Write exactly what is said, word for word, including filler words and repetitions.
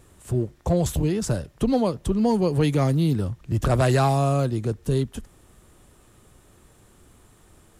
faut construire. Ça, tout le monde, va, tout le monde va, va y gagner, là. Les travailleurs, les gars de tape, tout.